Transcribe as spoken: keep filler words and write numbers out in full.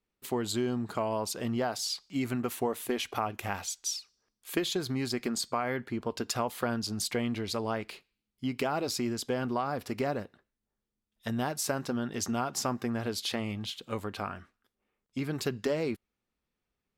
for Zoom calls, and yes, even before Phish podcasts. Phish's music inspired people to tell friends and strangers alike, you gotta see this band live to get it. And that sentiment is not something that has changed over time. Even today,